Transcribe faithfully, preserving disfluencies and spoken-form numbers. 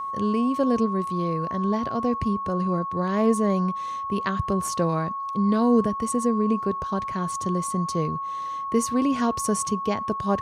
leave a little review and let other people who are browsing the Apple Store know that this is a really good podcast to listen to. This really helps us to get the podcast